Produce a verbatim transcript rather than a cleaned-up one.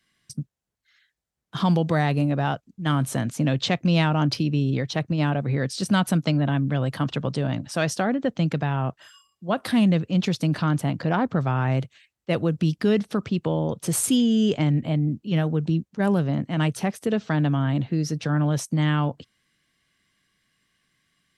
humble bragging about nonsense, you know, check me out on T V or check me out over here. It's just not something that I'm really comfortable doing. So I started to think about what kind of interesting content could I provide that would be good for people to see and, and, you know, would be relevant. And I texted a friend of mine who's a journalist now.